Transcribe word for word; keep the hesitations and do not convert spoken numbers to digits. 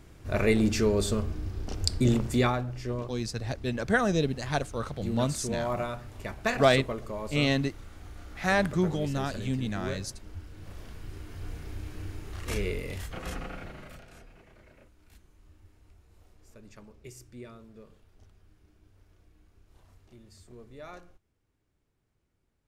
religioso. Il viaggio that had been apparently they'd been had it for a couple months now, che ha perso right? qualcosa. And had Google not unionized, e sta diciamo espiando il suo viaggio.